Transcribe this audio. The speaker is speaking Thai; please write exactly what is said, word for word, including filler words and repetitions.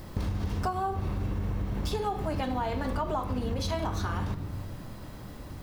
ก็ที่เราคุยกันไว้มันก็บล็อกนี้ไม่ใช่หรอคะ